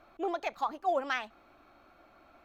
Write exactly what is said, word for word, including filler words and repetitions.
มึงมาเก็บของให้กูทำไม